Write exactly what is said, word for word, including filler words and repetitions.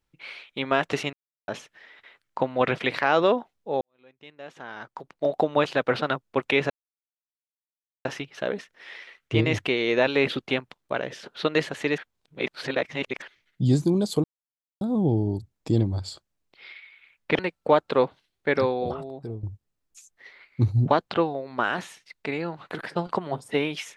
y más te sientas como reflejado o lo entiendas a cómo, cómo es la persona, porque es así, ¿sabes? Tienes Sí. que darle su tiempo para eso. Son de esas series que se la Netflix. ¿Y es de una sola o tiene más? Creo que cuatro, De pero cuatro. Ujú. cuatro o más, creo. Creo que son como seis.